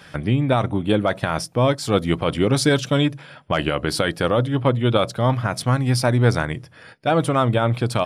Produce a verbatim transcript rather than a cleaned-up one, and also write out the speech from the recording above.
در گوگل و کست باکس رادیو پادیو رو سرچ کنید و یا به سایت رادیو پادیو دات کام حتما یه سری بزنید. دمتون هم گرم که تا